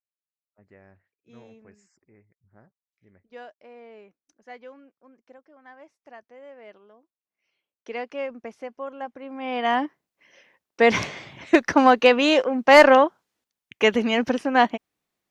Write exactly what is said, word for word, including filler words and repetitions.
Allá, no, Y mm, pues, eh, ajá, dime. yo, eh, o sea, yo un, un- creo que una vez traté de verlo, creo que empecé por la primera, pero como que vi un perro que tenía el personaje